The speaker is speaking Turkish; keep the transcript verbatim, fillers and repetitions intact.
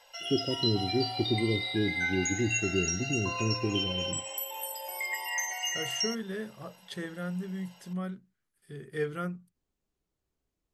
İşte tatmin edici, sıkıcı besleyici gibi hissediyorum. Bilmiyorum, sana şöyle geldi. Ya şöyle, a- çevrende büyük ihtimal e, evren